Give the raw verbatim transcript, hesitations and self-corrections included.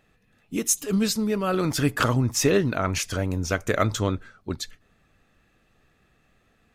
Jetzt müssen wir mal unsere grauen Zellen anstrengen, sagte Anton und